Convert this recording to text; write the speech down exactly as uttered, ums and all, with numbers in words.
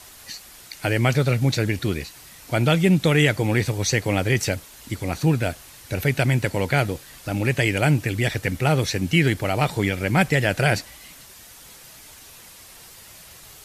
además de otras muchas virtudes. Cuando alguien torea como lo hizo José con la derecha y con la zurda, perfectamente colocado, la muleta ahí delante, el viaje templado, sentido y por abajo y el remate allá atrás,